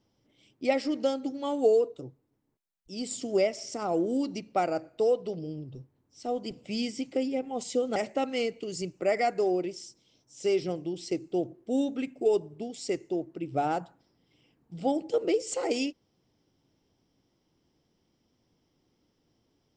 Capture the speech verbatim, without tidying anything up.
e ajudando um ao outro. Isso é saúde para todo mundo, saúde física e emocional. Certamente os empregadores, sejam do setor público ou do setor privado, vão também sair